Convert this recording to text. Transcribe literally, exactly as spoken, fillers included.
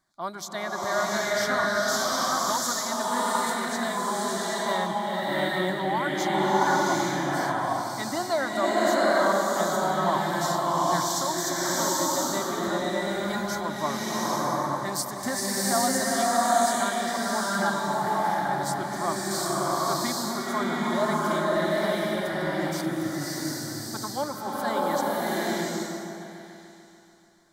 Understand that there are the chunks. Those are the individuals which they hold and, and enlarging their minds. And then there are those who are as monks. They're so secluded that they become introverted. And statistics tell us that even in this time there's a fourth category, and it's the drunks. The people who prefer to medicate their pain through the midst of this. But the wonderful thing is that